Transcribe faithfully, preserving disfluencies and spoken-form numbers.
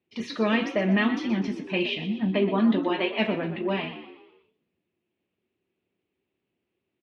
describes their mounting anticipation and they wonder why they ever owned away.